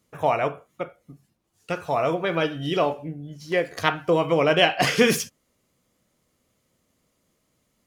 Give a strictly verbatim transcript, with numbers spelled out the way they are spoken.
ขอแล้วก็ถ้าขอแล้วก็ไม่มาอย่างนี้หรอกเหี้ยคันตัวไปหมดแล้วเนี่ย